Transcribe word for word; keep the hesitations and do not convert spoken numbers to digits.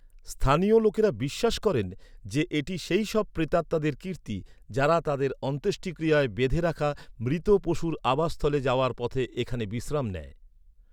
স্থানীয় লোকেরা বিশ্বাস করেন যে, এটি সেই সব প্রেতাত্মাদের কীর্তি, যারা তাদের অন্ত্যেষ্টিক্রিয়ায় বেঁধে রাখা মৃত পশুর আবাসস্থলে যাওয়ার পথে এখানে বিশ্রাম নেয়।